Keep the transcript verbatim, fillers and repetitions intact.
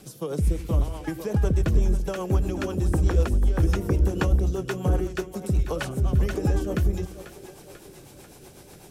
For a second, reflect on the things done when they want to see us. Believe it or not, all of them married to pity us. Revelation finished.